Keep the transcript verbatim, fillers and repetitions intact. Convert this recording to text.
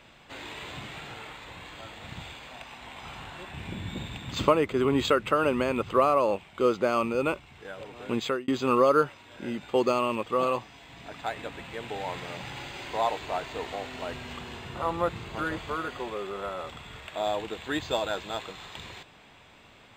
It's funny because when you start turning, man, the throttle goes down, doesn't it? Yeah, a little bit. When you start using the rudder, yeah. You pull down on the throttle. I tightened up the gimbal on the throttle side so it won't like... How much free vertical does it have? Uh, with the three saw it has nothing.